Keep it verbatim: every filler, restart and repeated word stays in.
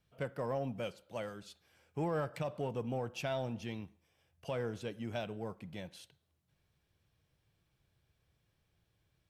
Pick our own best players. Who are a couple of the more challenging players that you had to work against?